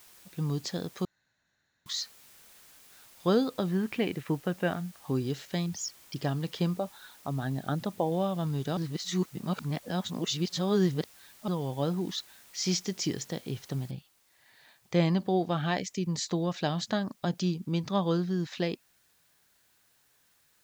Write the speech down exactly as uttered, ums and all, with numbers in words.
blev modtaget på hus. Rød- og hvidklædte fodboldbørn, H I F-fans, de gamle kæmper og mange andre borgere var mødt op over Rådhus sidste tirsdag eftermiddag. Dannebrog var hejst i den store flagstang, og de mindre rød-hvide flag